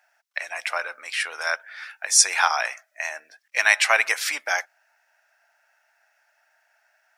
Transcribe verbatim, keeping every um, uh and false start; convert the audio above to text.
And I try to make sure that I say hi, and, and I try to get feedback.